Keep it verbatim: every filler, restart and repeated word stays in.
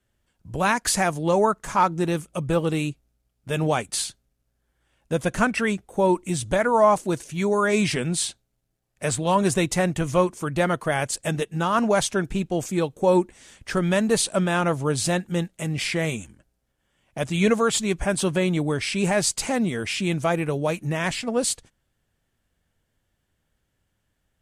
blacks have lower cognitive ability than whites, that the country, quote, is better off with fewer Asians as long as they tend to vote for Democrats, and that non-Western people feel, quote, tremendous amount of resentment and shame. At the University of Pennsylvania, where she has tenure, she invited a white nationalist